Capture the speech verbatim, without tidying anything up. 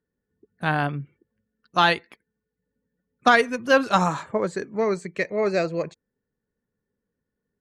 Um, like, like there was ah, oh, what was it? What was the what was it I was watching?